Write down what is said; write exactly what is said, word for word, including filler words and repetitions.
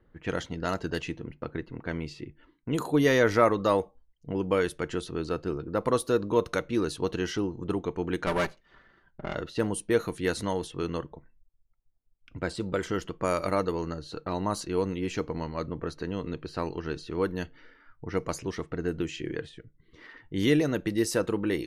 Вчерашние донаты дочитываем с покрытием комиссии. Нихуя я жару дал. Улыбаюсь, почесываю затылок. Да просто этот год копилось, вот решил вдруг опубликовать. Всем успехов, я снова в свою норку. Спасибо большое, что порадовал нас Алмаз. И он еще, по-моему, одну простыню написал уже сегодня, уже послушав предыдущую версию. Елена, пятьдесят рублей.